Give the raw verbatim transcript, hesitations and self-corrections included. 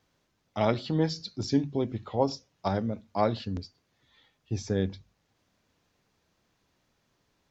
Alchemist simply because I'm an alchemist, he said.